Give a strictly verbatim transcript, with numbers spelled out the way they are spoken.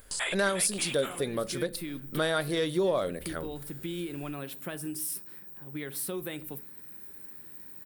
Now, since you don't think much of it, may I hear your own account? To be in one another's presence, uh, we are so thankful.